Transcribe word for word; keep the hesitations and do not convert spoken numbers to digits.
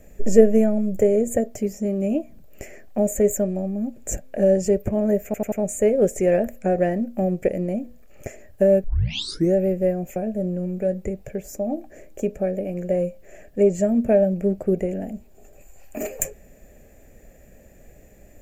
Je viens des États-Unis. En ce moment, euh, je prends le français au C R F à Rennes, en Bretagne. Euh, je suis arrivé en France le nombre de personnes qui parlent anglais. Les gens parlent beaucoup de langues.